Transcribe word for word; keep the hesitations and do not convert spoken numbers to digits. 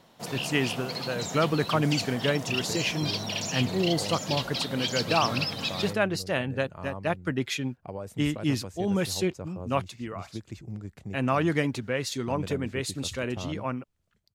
that says the, the global economy is going to go into recession and all stock markets are going to go down, just understand that that, that prediction is, is almost certain not to be right. And now you're going to base your long-term investment strategy on